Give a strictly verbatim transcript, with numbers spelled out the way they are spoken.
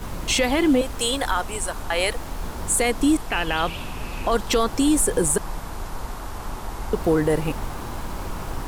شہر میں تین آبی ذخائر، سینتیس تالاب اور چونتیس پولڈر ہیں۔